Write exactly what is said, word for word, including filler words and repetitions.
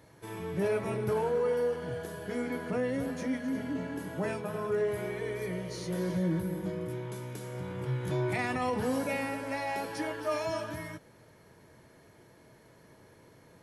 Never knowing who to cling to when the rain set in, and I wouldn't let you know.